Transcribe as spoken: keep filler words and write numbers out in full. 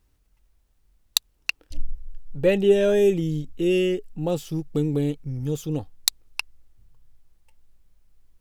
Bende li e masu kpengben nyosuno.